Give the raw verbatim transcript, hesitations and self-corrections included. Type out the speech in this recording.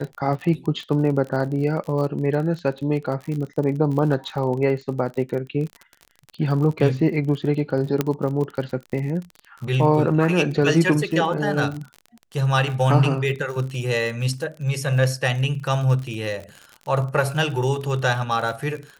काफ़ी कुछ तुमने बता दिया और मेरा ना सच में काफ़ी मतलब एकदम मन अच्छा हो गया ये सब बातें करके कि हम लोग कैसे एक दूसरे के कल्चर को प्रमोट कर सकते हैं। बिल्कुल। और मैं और ना ये जल्दी कल्चर से तुमसे क्या होता है ना अ, कि हमारी हाँ बॉन्डिंग हाँ। बेटर होती है, मिस मिसअंडरस्टैंडिंग कम होती है, और पर्सनल ग्रोथ होता है हमारा। फिर